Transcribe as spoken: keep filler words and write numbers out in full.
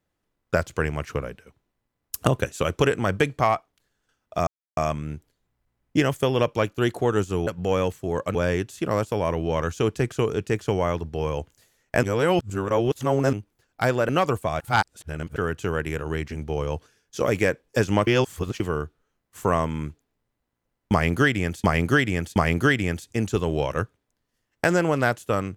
That's pretty much what I do. Okay, so I put it in my big pot. Uh, um, you know, fill it up like three quarters of boil for a way. It's, you know, that's a lot of water, so it takes a, it takes a while to boil. And what's known, and I let another five fats, and I'm sure it's already at a raging boil. So I get as much flavor from my ingredients, my ingredients, my ingredients into the water. And then when that's done,